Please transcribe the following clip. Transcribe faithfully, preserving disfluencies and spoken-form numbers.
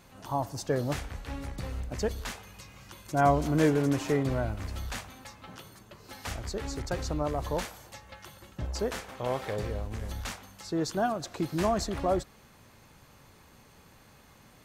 half the steering wheel. That's it. Now manoeuvre the machine around. That's it. So take some of that luck off. That's it. Oh, okay, yeah. yeah. See us now, it's keep nice and close.